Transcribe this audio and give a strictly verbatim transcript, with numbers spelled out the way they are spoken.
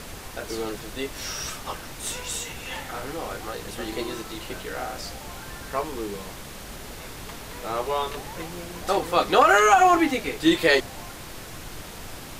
That's two fifty. one hundred C C. I don't know. It might. That's where you can use it to kick your ass. Probably will. Uh, well. Oh fuck! No, no, no! I don't want to be D K. D K.